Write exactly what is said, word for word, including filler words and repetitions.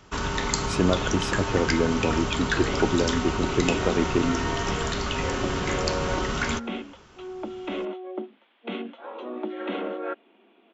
Ces matrices interviennent dans l'étude des problèmes de complémentarité linéaire.